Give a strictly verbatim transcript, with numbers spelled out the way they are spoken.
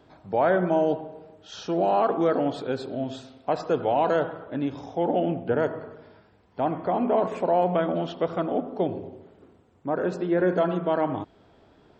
baie maal swaar oor ons is, ons as te ware in die grond druk, dan kan daar vrae by ons begin opkom. Maar is die Here dan nie barmhartig?